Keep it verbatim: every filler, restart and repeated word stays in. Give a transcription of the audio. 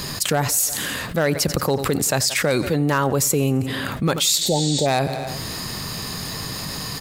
dress, very typical princess trope, and now we're seeing much stronger